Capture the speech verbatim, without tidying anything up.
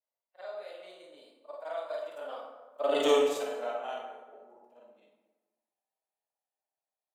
Rewɓe